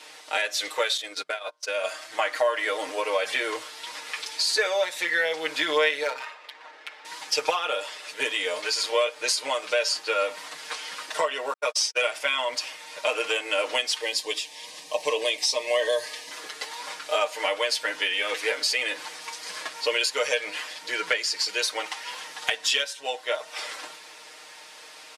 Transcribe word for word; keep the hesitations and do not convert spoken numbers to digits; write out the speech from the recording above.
I had some questions about uh, my cardio and what do I do. So I figured I would do a uh, Tabata video. This is what this is one of the best uh, cardio workouts that I found, other than uh, wind sprints, which I'll put a link somewhere uh, for my wind sprint video if you haven't seen it. So let me just go ahead and do the basics of this one. I just woke up.